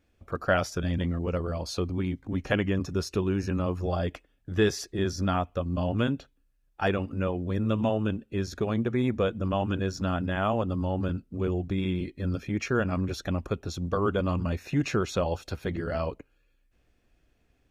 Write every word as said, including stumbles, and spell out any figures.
procrastinating or whatever else. So we, we kind of get into this delusion of like, this is not the moment. I don't know when the moment is going to be, but the moment is not now, and the moment will be in the future. And I'm just going to put this burden on my future self to figure out.